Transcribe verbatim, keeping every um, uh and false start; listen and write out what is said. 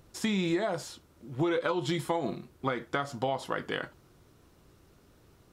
C E S with an L G phone. Like, that's boss right there.